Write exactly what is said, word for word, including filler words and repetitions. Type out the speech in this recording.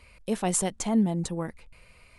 If I set ten men to work,